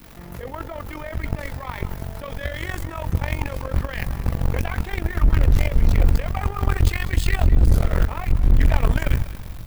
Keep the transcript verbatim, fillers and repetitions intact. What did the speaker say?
and we're going to do everything right so there is no pain of regret. Because I came here to win a championship. Everybody want to win a championship? Yes, sir. All right? You got to live it.